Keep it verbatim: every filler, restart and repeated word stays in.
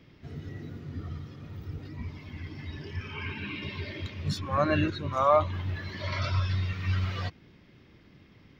उस्मान अली सुना